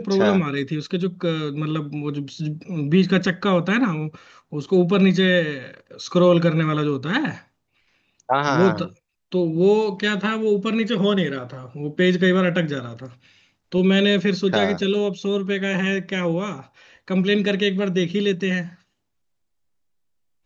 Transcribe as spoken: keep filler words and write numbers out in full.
अच्छा। प्रॉब्लम आ रही थी उसके जो क- मतलब वो जो बीच का चक्का होता है ना, वो उसको ऊपर नीचे स्क्रॉल करने वाला जो होता है हाँ हाँ वो हाँ त, हाँ। तो वो क्या था, वो ऊपर नीचे हो नहीं रहा था, वो पेज कई बार अटक जा रहा था। तो मैंने फिर सोचा कि अच्छा। चलो अब सौ रुपए का है, क्या हुआ, कंप्लेन करके एक बार देख ही लेते हैं।